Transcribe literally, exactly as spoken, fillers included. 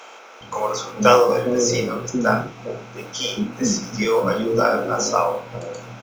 Como resultado, el vecino que está de Qi decidió ayudar a Zhao.